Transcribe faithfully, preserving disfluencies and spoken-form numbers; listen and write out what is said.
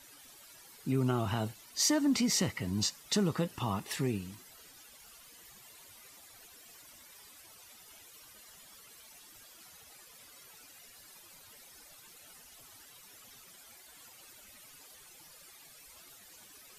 You now have seventy seconds to look at part three.